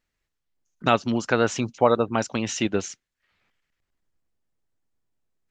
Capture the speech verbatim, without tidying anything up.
nas músicas assim fora das mais conhecidas.